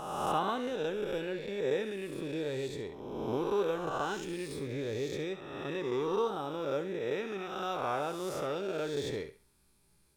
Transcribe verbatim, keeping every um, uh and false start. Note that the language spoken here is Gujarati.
સામાન્ય રન પેનલ્ટી બે મિનિટ સુધી રહે છે, મોટો દંડ પાંચ મિનિટ સુધી રહે છે અને બેવડો નાનો દંડ બે મિનિટના ગાળાનો સળંગ દંડ છે.